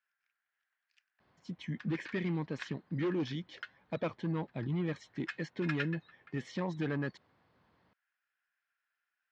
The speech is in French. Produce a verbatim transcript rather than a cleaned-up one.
Institut d'expérimentation biologique appartenant à l'Université estonienne des sciences de la nature.